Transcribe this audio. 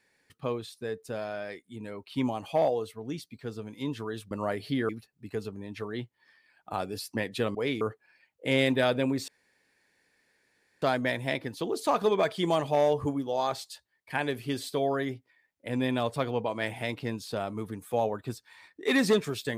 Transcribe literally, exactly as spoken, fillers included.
post that, uh, you know, Keemon Hall is released because of an injury. He's been right here because of an injury. Uh, this man, gentleman waiver. And uh, then we saw Matt Hankins. So let's talk a little bit about Keemon Hall, who we lost, kind of his story. And then I'll talk a little about Matt Hankins uh, moving forward, because it is interesting.